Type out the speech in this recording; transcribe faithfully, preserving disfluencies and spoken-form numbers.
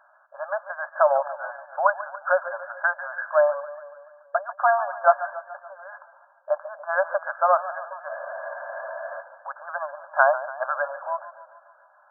In the midst of this tumult, the voice of the president was heard to exclaim, "Are you playing with justice, accused, and do you dare such a fellow citizen, which even in these times has never been equaled?"